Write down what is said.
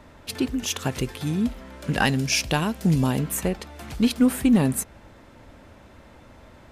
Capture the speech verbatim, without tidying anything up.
richtigen Strategie und einem starken Mindset nicht nur finanziell